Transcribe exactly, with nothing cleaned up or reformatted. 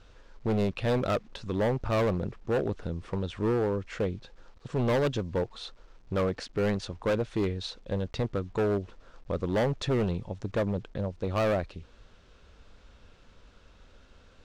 When he came up to the Long Parliament, brought with him from his rural retreat little knowledge of books, no experience of great affairs, and a temper galled by the long tyranny of the government and of the hierarchy.